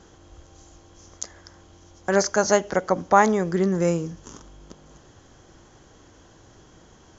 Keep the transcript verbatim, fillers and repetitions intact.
рассказать про компанию greenway